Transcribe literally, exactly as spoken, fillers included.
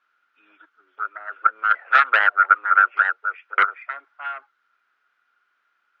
این روزو نظم نظم در واقع مراجعت داشته باشم هم